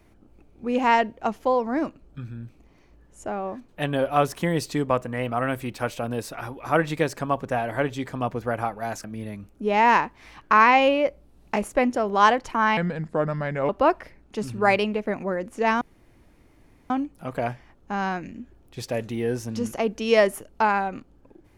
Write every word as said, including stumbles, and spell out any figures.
we had a full room. Mm-hmm. So. And uh, I was curious too about the name. I don't know if you touched on this. How, how did you guys come up with that, or how did you come up with Red Hot Rascal meeting? Yeah, I I spent a lot of time in front of my notebook, just mm-hmm. writing different words down. Okay. Um. Just ideas and. Just ideas. Um.